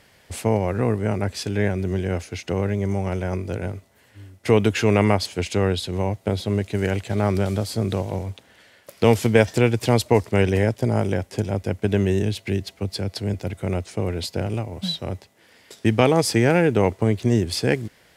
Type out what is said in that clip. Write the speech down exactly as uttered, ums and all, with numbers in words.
faror. Vi har en accelererande miljöförstöring i många länder. En mm. produktion av massförstörelsevapen som mycket väl kan användas en dag. Och de förbättrade transportmöjligheterna har lett till att epidemier sprids på ett sätt som vi inte hade kunnat föreställa oss. Mm. Så att vi balanserar idag på en knivsägg.